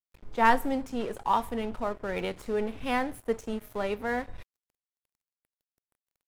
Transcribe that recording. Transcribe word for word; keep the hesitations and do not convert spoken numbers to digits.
Jasmine tea is often incorporated to enhance the tea flavor